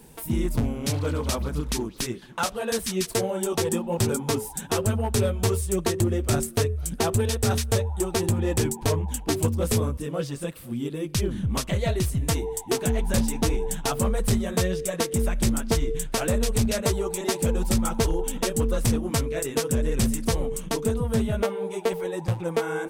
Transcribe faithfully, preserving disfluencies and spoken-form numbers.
Citron, on connaît après tout côté. Après le citron, yo que des pamplemousse. Après pamplemousse, yo que tous les pastèques. Après les pastèques, yo que tous les deux pommes. Pour votre santé, mangez sec, fouillez légumes. Manque y aller ciné, yo qu'à exagérer. Avant mettre y en lèche, gardez qui ça qui matché. Fallait nous qui garder yo que des cœurs de tout macro. Et pourtant c'est vous même gardez nous gardez le citron. Ou que trouver y'en homme qui fait les gentlemen.